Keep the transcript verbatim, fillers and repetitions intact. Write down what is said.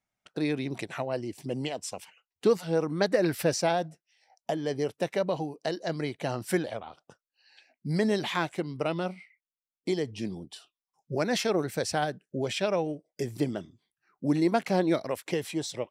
تقرير يمكن حوالي ثمانمئة صفحة تظهر مدى الفساد الذي ارتكبه الأمريكان في العراق من الحاكم بريمر إلى الجنود، ونشروا الفساد وشروا الذمم، واللي ما كان يعرف كيف يسرق